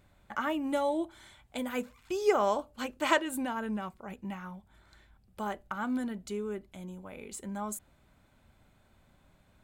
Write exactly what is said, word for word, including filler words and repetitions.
I know and I feel like that is not enough right now, but I'm going to do it anyways. And those